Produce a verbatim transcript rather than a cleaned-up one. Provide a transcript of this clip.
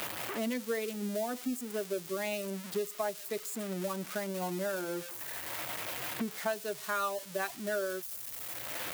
integrating more pieces of the brain just by fixing one cranial nerve because of how that nerve